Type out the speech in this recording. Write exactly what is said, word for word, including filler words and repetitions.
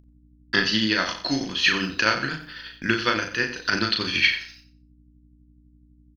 Un vieillard courbe sur une table leva la tête à notre vue.